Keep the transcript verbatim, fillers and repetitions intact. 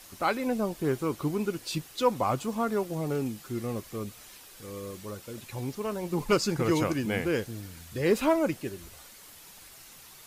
딸리는 상태에서 그분들을 직접 마주하려고 하는 그런 어떤 어 뭐랄까 경솔한 행동을 하시는 그렇죠. 경우들이 있는데 네. 내상을 입게 됩니다.